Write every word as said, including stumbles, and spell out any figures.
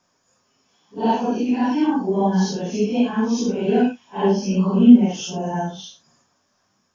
La fortificación ocupaba una superficie algo superior a los cinco mil metros cuadrados.